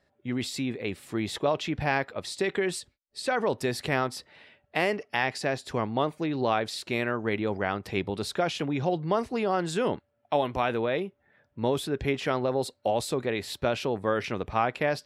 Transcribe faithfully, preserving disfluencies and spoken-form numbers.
You receive a free Squelchy pack of stickers, several discounts, and access to our monthly live Scanner Radio Roundtable discussion we hold monthly on Zoom. Oh, and by the way, most of the Patreon levels also get a special version of the podcast